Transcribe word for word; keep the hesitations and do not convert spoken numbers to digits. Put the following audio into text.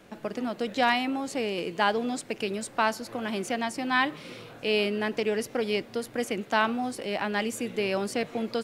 Nosotros ya hemos eh, dado unos pequeños pasos con la Agencia Nacional. En anteriores proyectos presentamos eh, análisis de once puntos